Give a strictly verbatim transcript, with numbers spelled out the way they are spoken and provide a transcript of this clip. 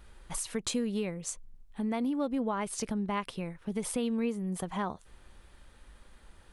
for two years, and then he will be wise to come back here for the same reasons of health.